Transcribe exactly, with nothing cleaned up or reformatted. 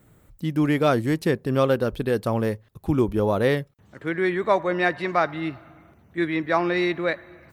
ပြည်သူတွေကရွေးချယ်တင်မြှောက်လိုက်တာဖြစ်တဲ့အကြောင်းလဲအခုလိုပြောပါတယ်အထွေထွေရွေးကောက်ပွဲများကျင်းပပြီးပြုပြင်ပြောင်းလဲရေးအတွက်